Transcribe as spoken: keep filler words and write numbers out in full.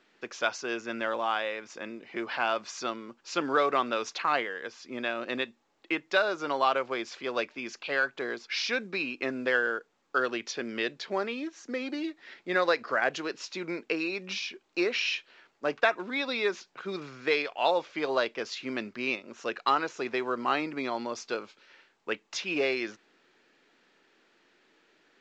successes in their lives and who have some some road on those tires, you know, and it it does in a lot of ways feel like these characters should be in their early to mid twenties, maybe, you know, like graduate student age ish. Like, that really is who they all feel like as human beings. Like, honestly, they remind me almost of, like, T As.